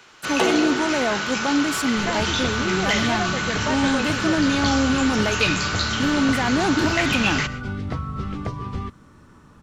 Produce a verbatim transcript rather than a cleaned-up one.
साइकेलनि गलायाव गोबां बेसेननि बाइकफोर नुनानै आं उदैखौनो मेव मेव मोनलायदों। लोमजानो ओंखारलायदों आं।